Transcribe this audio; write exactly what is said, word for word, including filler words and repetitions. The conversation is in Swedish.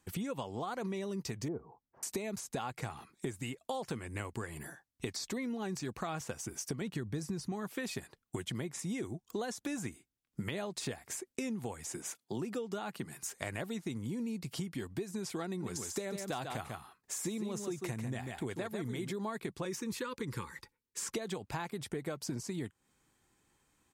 If you have a lot of mailing to do, Stamps dot com is the ultimate no-brainer. It streamlines your processes to make your business more efficient, which makes you less busy. Mail checks, invoices, legal documents, and everything you need to keep your business running with Stamps dot com. Seamlessly connect with every major marketplace and shopping cart. Schedule package pickups and see your...